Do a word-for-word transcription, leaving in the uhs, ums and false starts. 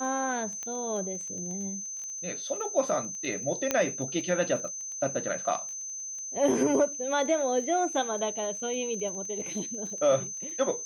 ああ、そうですね。ね、園子さんってモテないボケキャラじゃだだったじゃないですか。うんもつまあでもお嬢様だからそういう意味ではモテるかなってうん、いう。でも、